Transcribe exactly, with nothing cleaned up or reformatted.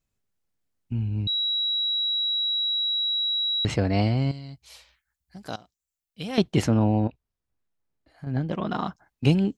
うんうん。ですよね。なんか、エーアイ ってその、なんだろうな、言、